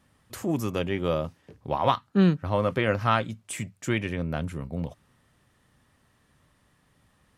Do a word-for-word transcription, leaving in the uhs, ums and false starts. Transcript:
兔子的这个娃娃，嗯，然后呢背着它一去追着这个男主人公的。